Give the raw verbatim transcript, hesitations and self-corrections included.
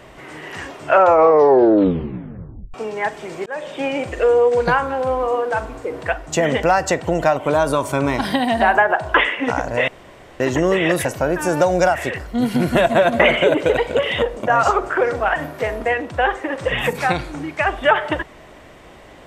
Dimineața zilă și uh, un an uh, la biserică. Ce-mi place cum calculează o femeie. Da, da, da. Are. Deci nu, nu se storiți, îți dă un grafic. Da, o curvă ascendentă, ca să zic așa.